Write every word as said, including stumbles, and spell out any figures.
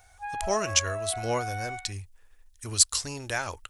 The porringer was more than empty. It was cleaned out.